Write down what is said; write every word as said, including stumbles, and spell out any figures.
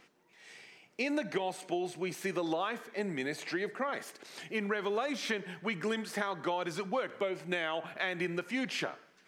In the Gospels, we see the life and ministry of Christ. In Revelation, we glimpse how God is at work, both now and in the future.